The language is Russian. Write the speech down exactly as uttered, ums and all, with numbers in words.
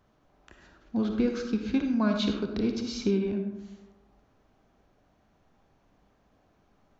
узбекский фильм мачеха третья серия